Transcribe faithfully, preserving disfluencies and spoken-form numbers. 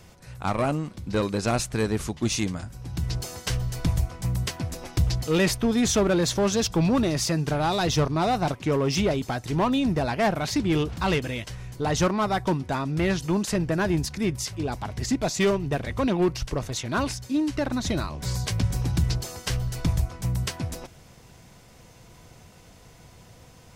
arran del desastre de Fukushima. L'estudi sobre les fosses comunes centrarà la jornada d'Arqueologia i Patrimoni de la Guerra Civil a l'Ebre. La jornada compta amb més d'un centenar d'inscrits i la participació de reconeguts professionals internacionals.